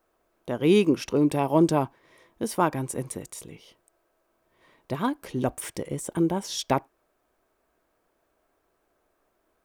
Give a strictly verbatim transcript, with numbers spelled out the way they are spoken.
Der Regen strömte herunter, es war ganz entsetzlich. Da klopfte es an das Stadt